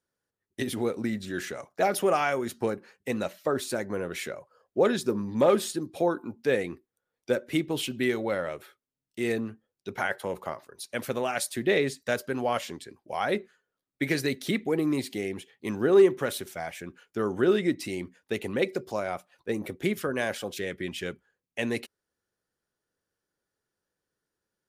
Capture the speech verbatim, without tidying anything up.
is what leads your show. That's what I always put in the first segment of a show. What is the most important thing that people should be aware of in the Pac twelve conference? And for the last two days, that's been Washington. Why? Because they keep winning these games in really impressive fashion. They're a really good team. They can make the playoff. They can compete for a national championship, and they can